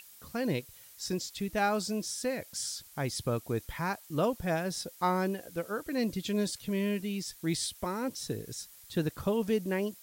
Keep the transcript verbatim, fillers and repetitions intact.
clinic since two thousand six. I spoke with Pat Lopez on the urban indigenous community's responses to the COVID nineteen